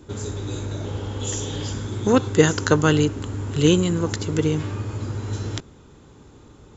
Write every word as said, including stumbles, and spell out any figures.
вот пятка болит ленин в октябре